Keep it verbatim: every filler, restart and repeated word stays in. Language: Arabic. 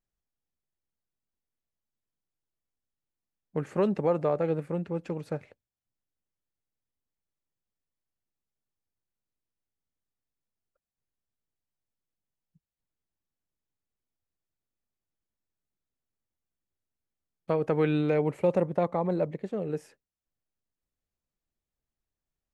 والفرونت برضه اعتقد الفرونت برضه شغله سهل. اه طب وال... والفلاتر بتاعك عمل الابلكيشن ولا لسه؟